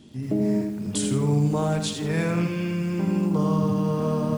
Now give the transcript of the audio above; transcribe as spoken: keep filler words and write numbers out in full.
Too much in love.